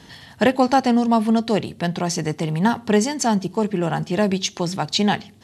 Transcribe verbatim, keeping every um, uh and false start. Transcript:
recoltate în urma vânătorii pentru a se determina prezența anticorpilor antirabici post-vaccinali.